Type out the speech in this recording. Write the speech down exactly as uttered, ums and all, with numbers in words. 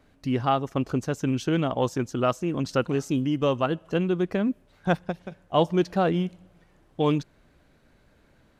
die Haare von Prinzessinnen schöner aussehen zu lassen und stattdessen lieber Waldbrände bekämpft, auch mit K I. Und